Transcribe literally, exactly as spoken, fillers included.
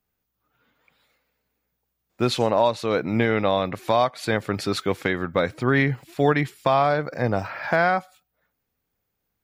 This one also at noon on Fox. San Francisco favored by three, forty-five and a half.